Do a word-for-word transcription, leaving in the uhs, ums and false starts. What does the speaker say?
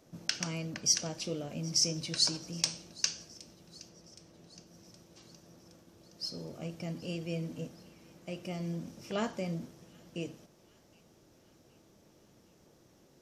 find spatula in Senju City. So I can even it, I can flatten it